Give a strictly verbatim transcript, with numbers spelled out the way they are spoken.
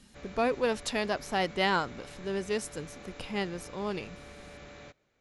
The boat would have turned upside down but for the resistance of the canvas awning.